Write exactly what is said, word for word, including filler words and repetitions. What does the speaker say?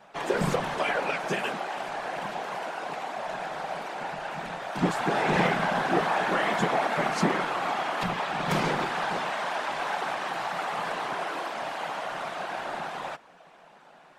There's some fire left in him. Displaying a wide range of offense here.